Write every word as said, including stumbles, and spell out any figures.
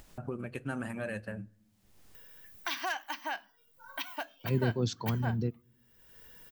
नागपुर में कितना महंगा रहता है। भाई देखो इस्कॉन मंदिर